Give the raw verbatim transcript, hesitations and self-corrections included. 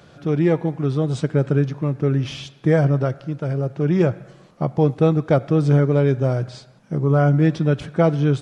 A conclusão da Secretaria de Controle Externo da quinta relatoria, apontando catorze irregularidades. Regularmente notificado o gestor